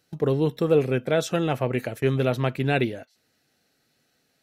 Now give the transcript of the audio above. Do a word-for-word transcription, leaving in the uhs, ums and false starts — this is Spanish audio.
producto del retraso en la fabricación de las maquinarias.